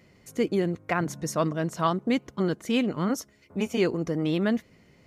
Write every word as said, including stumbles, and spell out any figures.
ihren ganz besonderen Sound mit und erzählen uns, wie sie ihr Unternehmen